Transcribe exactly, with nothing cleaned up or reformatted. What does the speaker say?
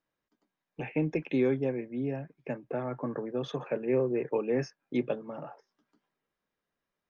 la gente criolla bebía y cantaba con ruidoso jaleo de olés y palmadas.